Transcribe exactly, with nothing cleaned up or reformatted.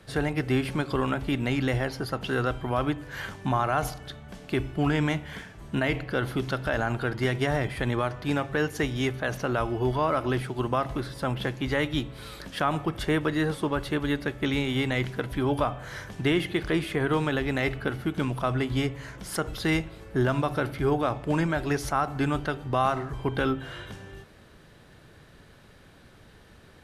चलें कि देश में कोरोना की नई लहर से सबसे ज़्यादा प्रभावित महाराष्ट्र के पुणे में नाइट कर्फ्यू तक का ऐलान कर दिया गया है। शनिवार तीन अप्रैल से ये फैसला लागू होगा और अगले शुक्रवार को इसकी समीक्षा की जाएगी। शाम को छः बजे से सुबह छः बजे तक के लिए ये नाइट कर्फ्यू होगा। देश के कई शहरों में लगे नाइट कर्फ्यू के मुकाबले ये सबसे लंबा कर्फ्यू होगा। पुणे में अगले सात दिनों तक बार, होटल,